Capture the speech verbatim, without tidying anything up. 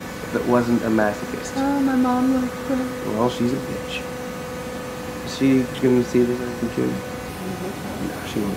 that wasn't a masochist. Oh, my mom liked her. Well, she's a bitch. Is she gonna see this on YouTube? No, she won't.